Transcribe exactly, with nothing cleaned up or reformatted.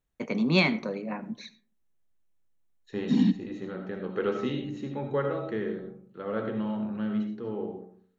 entretenimiento, digamos. Sí, sí, sí, lo entiendo. Pero sí, sí concuerdo que la verdad que no, no he visto